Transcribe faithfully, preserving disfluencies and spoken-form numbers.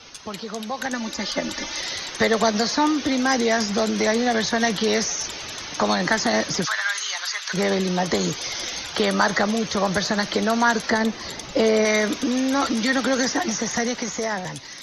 Porque convocan a mucha gente. Pero cuando son primarias donde hay una persona que es, como en el caso de, si fueran hoy día, ¿no es cierto?, que Evelyn Matei, que marca mucho con personas que no marcan, eh, no, yo no creo que sea necesario que se hagan.